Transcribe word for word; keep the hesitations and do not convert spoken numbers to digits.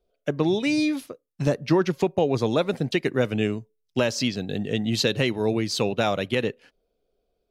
I believe that Georgia football was eleventh in ticket revenue last season. And, and you said, hey, we're always sold out. I get it.